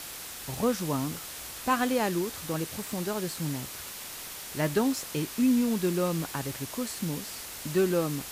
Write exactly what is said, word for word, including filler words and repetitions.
rejoindre, parler à l'autre dans les profondeurs de son être. La danse est union de l'homme avec le cosmos, de l'homme